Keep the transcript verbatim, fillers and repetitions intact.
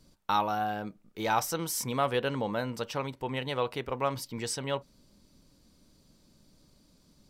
ale já jsem s nima v jeden moment začal mít poměrně velký problém s tím, že jsem měl